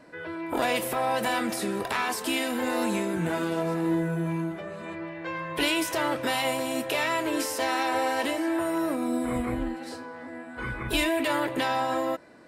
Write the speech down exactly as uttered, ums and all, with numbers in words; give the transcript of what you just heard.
Wait for them to ask you who you know. Please don't make any sudden moves. You don't know